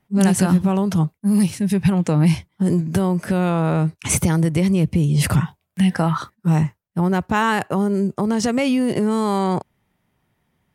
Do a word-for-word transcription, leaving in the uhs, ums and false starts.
Voilà, D'accord. ça fait pas longtemps. Oui, ça fait pas longtemps, oui. Donc, euh, c'était un des derniers pays, je crois. D'accord. Ouais. On n'a pas, on, on n'a jamais eu un,